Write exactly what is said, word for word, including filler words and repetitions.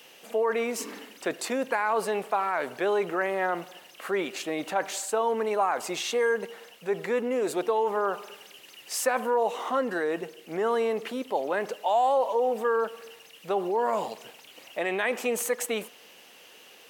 forties to two thousand five, Billy Graham preached, and he touched so many lives. He shared the good news with over several hundred million people, went all over the world. And in nineteen sixty,